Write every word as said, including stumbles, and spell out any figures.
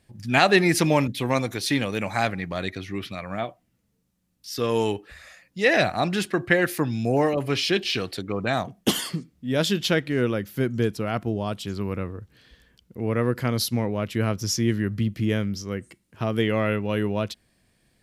Now they need someone to run the casino. They don't have anybody because Ruth's not around. So, yeah, I'm just prepared for more of a shit show to go down. Y'all should check your like Fitbits or Apple Watches or whatever. Or whatever kind of smartwatch you have to see if your B P Ms, like how they are while you're watching.